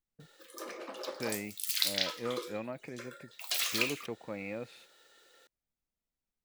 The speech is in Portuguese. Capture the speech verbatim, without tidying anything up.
Sei. É, eu, eu não acredito que, pelo que eu conheço,